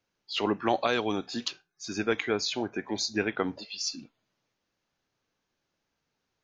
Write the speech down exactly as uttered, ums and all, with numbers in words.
Sur le plan aéronautique, ces évacuations étaient considérées comme difficiles.